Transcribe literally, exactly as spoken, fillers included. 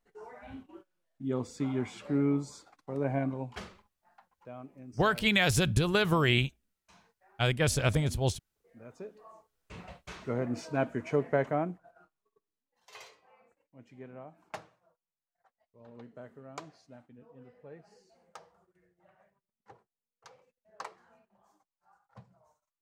You'll see your screws for the handle down inside. Working as a delivery. I guess I think it's supposed to. That's it. Go ahead and snap your choke back on. Once you get it off, go all the way back around, snapping it into place.